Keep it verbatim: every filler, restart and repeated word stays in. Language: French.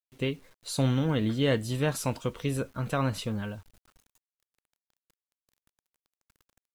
Son nom est lié à diverses entreprises internationales.